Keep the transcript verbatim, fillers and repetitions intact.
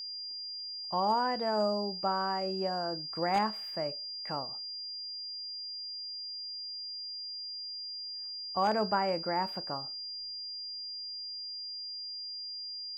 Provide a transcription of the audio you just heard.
autobiographical, autobiographical.